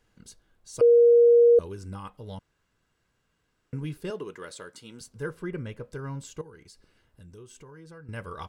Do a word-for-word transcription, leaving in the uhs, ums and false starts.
is not along. When we fail to address our teams, they're free to make up their own stories, and those stories are never